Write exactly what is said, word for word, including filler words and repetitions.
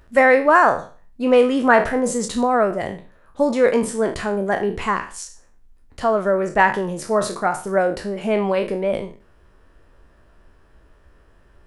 Very well. You may leave my premises tomorrow, then. Hold your insolent tongue and let me pass. Tulliver was backing his horse across the road to him wake him in.